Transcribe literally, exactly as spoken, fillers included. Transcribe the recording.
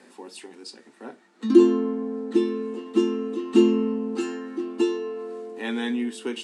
fourth string of the second fret. And then you switch